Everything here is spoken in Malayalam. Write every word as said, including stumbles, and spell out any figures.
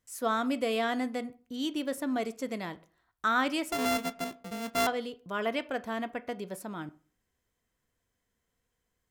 സ്വാമി ദയാനന്ദൻ ഈ ദിവസം മരിച്ചതിനാൽ ആര്യസമാജത്തിൽ ദീപാവലി വളരെ പ്രധാനപ്പെട്ട ദിവസമാണ്.